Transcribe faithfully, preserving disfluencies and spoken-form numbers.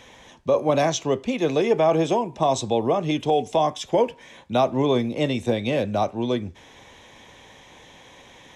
But when asked repeatedly about his own possible run, he told Fox, quote, "Not ruling anything in, not ruling